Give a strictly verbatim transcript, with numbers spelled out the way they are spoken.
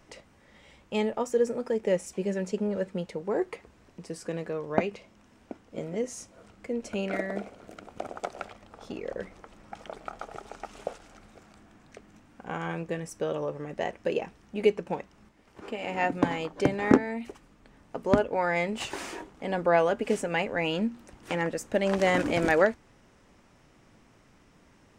And it also doesn't look like this because I'm taking it with me to work. It's just going to go right in this container here. I'm going to spill it all over my bed, but yeah, you get the point. Okay, I have my dinner, a blood orange, an umbrella because it might rain, and I'm just putting them in my work.